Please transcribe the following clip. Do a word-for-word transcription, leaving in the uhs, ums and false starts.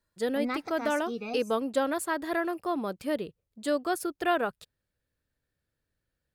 ରାଜନୈତିକ ଦଳ ଏବଂ ଜନସାଧାରଣଙ୍କ ମଧ୍ୟରେ ଯୋଗସୂତ୍ର ରକ୍ଷା